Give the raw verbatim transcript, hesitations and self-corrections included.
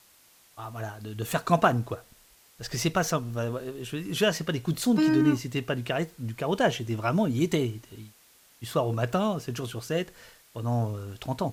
ah, voilà, de, de faire campagne, quoi. Parce que c'est pas ça. Je veux dire, c'est pas des coups de sonde qui donnaient, c'était pas du, carré, du carottage, c'était vraiment, il y était. Du soir au matin, sept jours sur sept, pendant euh, trente ans.